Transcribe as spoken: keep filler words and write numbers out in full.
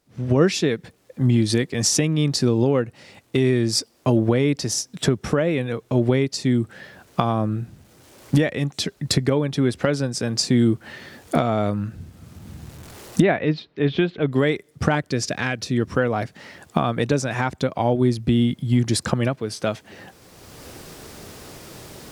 worship music and singing to the Lord is a way to to pray and a, a way to, um, yeah, inter, to go into His presence and to, um, yeah, it's it's just a great practice to add to your prayer life. Um, it doesn't have to always be you just coming up with stuff.